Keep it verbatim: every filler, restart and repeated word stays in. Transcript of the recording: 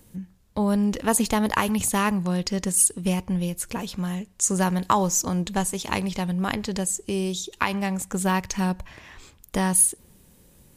Und was ich damit eigentlich sagen wollte, das werten wir jetzt gleich mal zusammen aus. Und was ich eigentlich damit meinte, dass ich eingangs gesagt habe, dass